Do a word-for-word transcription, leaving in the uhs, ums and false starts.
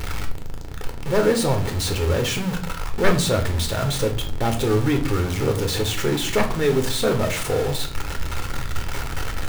There is on consideration one circumstance that, after a reperusal of this history, struck me with so much force,